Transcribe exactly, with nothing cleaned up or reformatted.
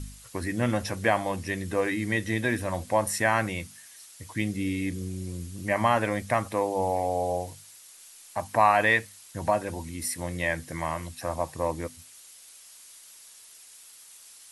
così. Noi non ci abbiamo genitori, i miei genitori sono un po' anziani e quindi mh, mia madre ogni tanto appare, mio padre pochissimo, niente, ma non ce la fa proprio.